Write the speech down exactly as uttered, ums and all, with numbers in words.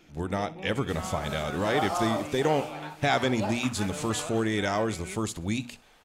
we're not ever going to find out, right? If they if they don't have any leads in the first forty-eight hours, the first week,